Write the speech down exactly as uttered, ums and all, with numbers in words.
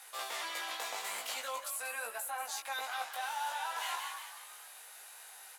既読スルーがさんじかんあったら